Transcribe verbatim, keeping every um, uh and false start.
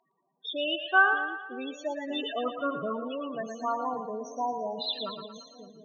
Sheikha recently opened a new masala dosa restaurant.